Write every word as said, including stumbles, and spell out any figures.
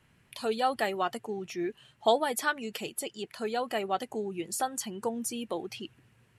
退休計劃的僱主可為參與其職業退休計劃的僱員申請工資補貼